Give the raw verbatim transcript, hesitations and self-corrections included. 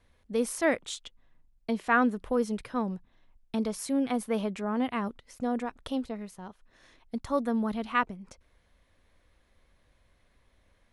They searched and found the poisoned comb, and as soon as they had drawn it out, Snowdrop came to herself and told them what had happened.